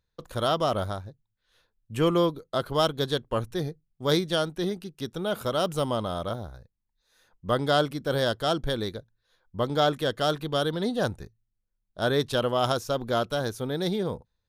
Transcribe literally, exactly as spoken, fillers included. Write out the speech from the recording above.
بہت خراب آ رہا ہے۔ جو لوگ اخبار گجٹ پڑھتے ہیں وہی جانتے ہیں کہ کتنا خراب زمانہ آ رہا ہے۔ بنگال کی طرح اکال پھیلے گا۔ بنگال کے اکال کے بارے میں نہیں جانتے؟ ارے چرواہا سب گاتا ہے، سنے نہیں ہو؟